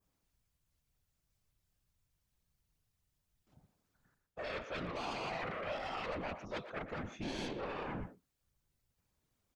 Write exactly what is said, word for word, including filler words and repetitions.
في النهار على ما أتذكر كان في